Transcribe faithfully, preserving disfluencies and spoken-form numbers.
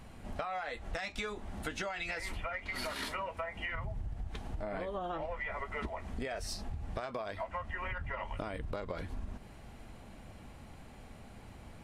All right. Thank you for joining us. Thank you, Doctor Bill. Thank you. All right. All of you have a good one. Yes. Bye-bye. I'll talk to you later, gentlemen. All right. Bye-bye.